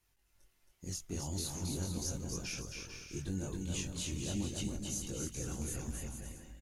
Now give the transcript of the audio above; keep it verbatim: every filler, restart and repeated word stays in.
Espérance fouilla dans sa poche et donna au guichetier la moitié du pistolet qu'elle renfermait.